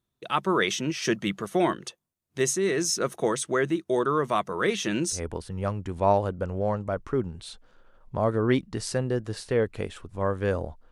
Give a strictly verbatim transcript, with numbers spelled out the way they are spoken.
the operation should be performed. This is, of course, where the order of operations... Tables, and young Duval had been warned by Prudence. Marguerite descended the staircase with Varville.